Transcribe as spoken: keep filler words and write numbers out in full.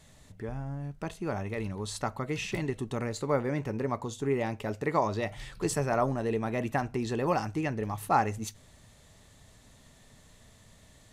È particolare, carino, con quest'acqua che scende e tutto il resto. Poi ovviamente andremo a costruire anche altre cose, eh. Questa sarà una delle magari tante isole volanti che andremo a fare.